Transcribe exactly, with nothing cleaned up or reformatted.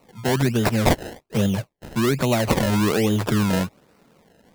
build your business, and create the lifestyle you always dreamed of.